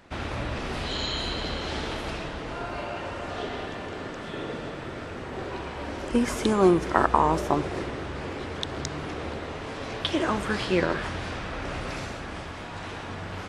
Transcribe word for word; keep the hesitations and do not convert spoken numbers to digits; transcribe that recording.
These ceilings are awesome. Get over here.